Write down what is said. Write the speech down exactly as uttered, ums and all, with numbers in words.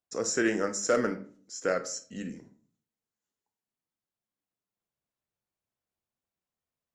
are sitting on cement steps eating.